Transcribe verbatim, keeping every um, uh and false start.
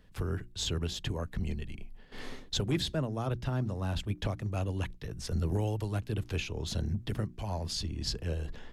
for service to our community. So we've spent a lot of time the last week talking about electeds and the role of elected officials and different policies, uh,